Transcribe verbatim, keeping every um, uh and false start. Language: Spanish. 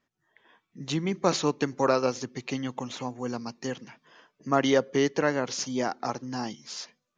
Jimmy pasó temporadas de pequeño con su abuela materna, María Petra García Arnáiz.